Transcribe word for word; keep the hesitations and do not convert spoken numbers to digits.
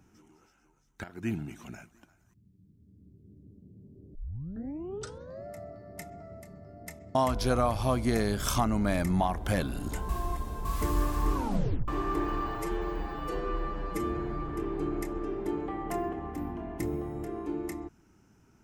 تقدیم می کند. ماجراهای خانم مارپل.